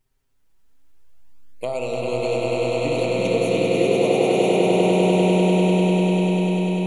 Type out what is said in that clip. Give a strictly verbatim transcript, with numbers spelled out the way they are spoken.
Caramba, velho. E, tipo assim, eu